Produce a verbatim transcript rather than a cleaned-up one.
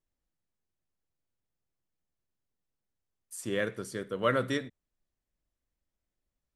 Cierto, cierto. Bueno, ti-